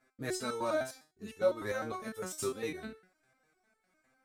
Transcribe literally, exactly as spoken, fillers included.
Mister White, ich glaube, wir haben noch etwas zu regeln.